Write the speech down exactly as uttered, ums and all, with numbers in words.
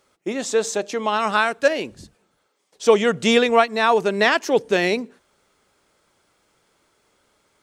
He just says, set your mind on higher things. So you're dealing right now with a natural thing.